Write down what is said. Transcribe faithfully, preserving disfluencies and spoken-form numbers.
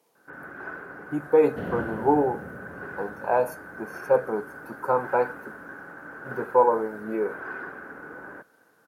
He paid for the wool and asked the shepherds to come back the following year.